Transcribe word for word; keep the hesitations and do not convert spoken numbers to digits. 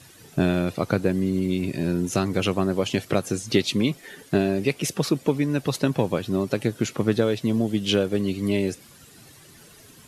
w Akademii zaangażowane właśnie w pracę z dziećmi, w jaki sposób powinny postępować? No tak jak już powiedziałeś, nie mówić, że wynik nie jest